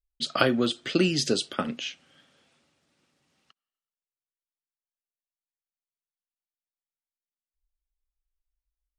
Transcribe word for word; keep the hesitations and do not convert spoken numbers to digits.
I was pleased as Punch.